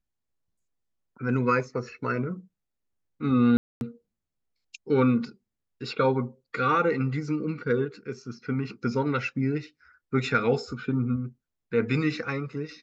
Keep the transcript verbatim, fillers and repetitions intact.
Wenn du weißt, was ich meine. Mm, Und ich glaube, gerade in diesem Umfeld ist es für mich besonders schwierig, wirklich herauszufinden, wer bin ich eigentlich